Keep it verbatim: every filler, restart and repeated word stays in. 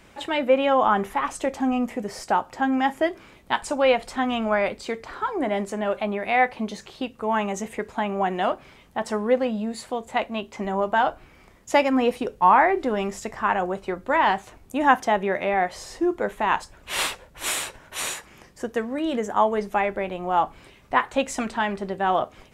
Watch my video on faster tonguing through the stop tongue method. That's a way of tonguing where it's your tongue that ends a note and your air can just keep going as if you're playing one note. That's a really useful technique to know about. Secondly, if you are doing staccato with your breath, you have to have your air super fast so that the reed is always vibrating well. That takes some time to develop.